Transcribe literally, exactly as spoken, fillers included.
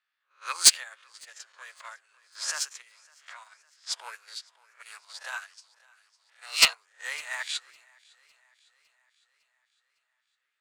Those characters get to play a part in necessitating Kong, spoilers, when he almost dies. And they actually